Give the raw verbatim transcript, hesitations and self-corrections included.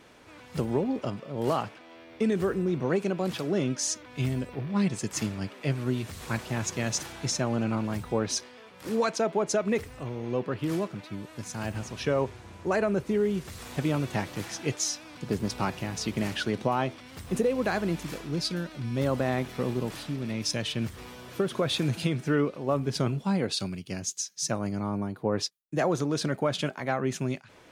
The roll of luck, inadvertently breaking a bunch of links, and why does it seem like every podcast guest is selling an online course? What's up, what's up? Nick Loper here. Welcome to The Side Hustle Show. Light on the theory, heavy on the tactics. It's the business podcast you can actually apply. And today we're diving into the listener mailbag for a little Q and A session. First question that came through, I love this one. Why are so many guests selling an online course? That was a listener question I got recently.